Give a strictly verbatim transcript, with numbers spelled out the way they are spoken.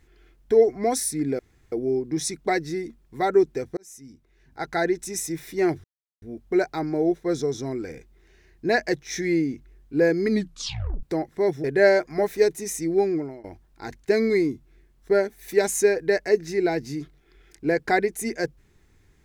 to mɔ si le wò ɖusikpadzi va ɖo teƒe si akaɖiti si fia ʋu kple amewo ƒe zɔzɔ le. Ne ètsoe le miniti etɔ̃ ƒe ʋu ɖe mɔfiati si woŋlɔ ateŋui ƒe fiase ɖe edzi la dzi, le kaɖiti